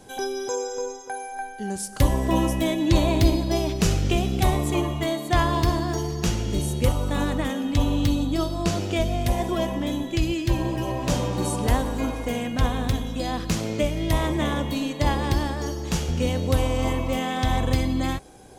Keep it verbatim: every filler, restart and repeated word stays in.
Los copos de nieve que caen sin cesar despiertan al niño que duerme en ti. Es la dulce magia de la Navidad que vuelve a reinar.